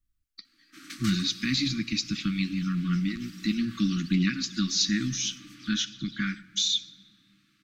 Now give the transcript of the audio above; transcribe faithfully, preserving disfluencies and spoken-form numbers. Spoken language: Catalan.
Les espècies d'aquesta família normalment tenen colors brillants dels seus ascocarps.